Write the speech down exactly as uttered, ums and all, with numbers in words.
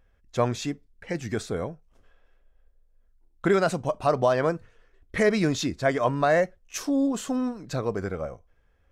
정씨 패 죽였어요. 그리고 나서 바, 바로 뭐 하냐면 패비윤 씨 자기 엄마의 추승 작업에 들어가요.